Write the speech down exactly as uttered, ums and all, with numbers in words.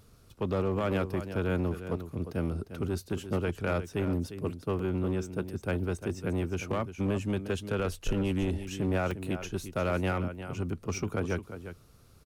Gospodarowania tych terenów pod kątem turystyczno-rekreacyjnym, sportowym, no niestety ta inwestycja nie wyszła. Myśmy też teraz czynili przymiarki czy starania, żeby poszukać jak